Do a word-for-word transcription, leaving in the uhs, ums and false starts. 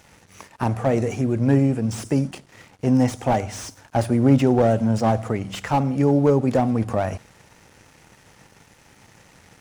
and pray that he would move and speak in this place as we read your word and as I preach. Come, your will be done, we pray.